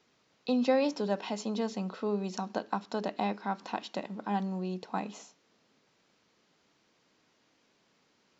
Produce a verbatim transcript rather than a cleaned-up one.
injuries to the passengers and crew resulted after the aircraft touched the runway twice